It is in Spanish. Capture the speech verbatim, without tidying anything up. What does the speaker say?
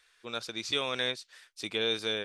algunas ediciones, si quieres, eh,